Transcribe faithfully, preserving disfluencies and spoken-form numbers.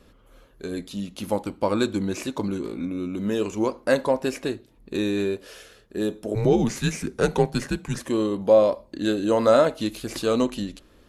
euh, qui, qui vont te parler de Messi comme le, le- le meilleur joueur incontesté. Et, et pour moi aussi, c'est incontesté puisque bah il y, y en a un qui est Cristiano qui,